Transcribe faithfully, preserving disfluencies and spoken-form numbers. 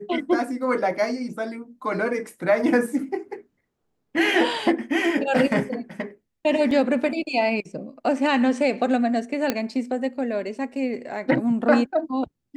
Está así como en la calle y sale un color extraño así. Qué horrible. Pero yo preferiría eso. O sea, no sé, por lo menos que salgan chispas de colores a que haga un ruido.